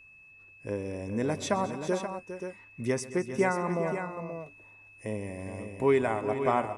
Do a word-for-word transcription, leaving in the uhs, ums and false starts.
eh, nella chat, vi aspettiamo, eh, poi la, la parte